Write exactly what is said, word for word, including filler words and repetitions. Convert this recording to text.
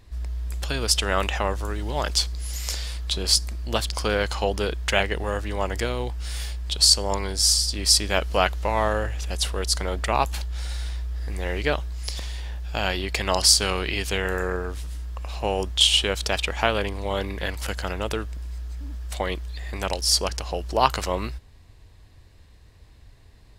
playlist around however we want. Just left click, hold it, drag it wherever you want to go. Just so long as you see that black bar, that's where it's going to drop, and there you go. Uh, you can also either hold shift after highlighting one and click on another point, and that'll select a whole block of them.